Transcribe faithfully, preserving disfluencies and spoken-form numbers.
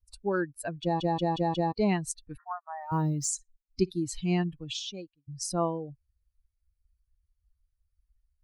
Words of ja ja ja ja ja danced before my eyes. Dickie's hand was shaking so.